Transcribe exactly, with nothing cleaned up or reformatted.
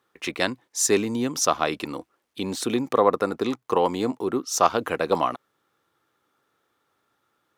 രക്ഷിക്കാൻ സെലിനിയം സഹായിക്കുന്നു. ഇൻസുലിൻ പ്രവർത്തനത്തിൽ ക്രോമിയം ഒരു സഹഘടകമാണ്.